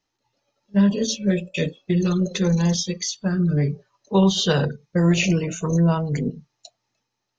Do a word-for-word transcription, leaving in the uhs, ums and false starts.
Gladys Richards belonged to an Essex family, also originally from London.